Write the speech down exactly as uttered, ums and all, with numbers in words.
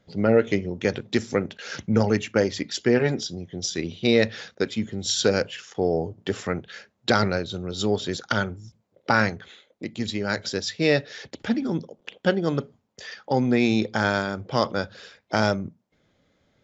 America, you'll get a different knowledge base experience, and you can see here that you can search for different downloads and resources, and bang, it gives you access here, depending on depending on the on the um, partner. Um,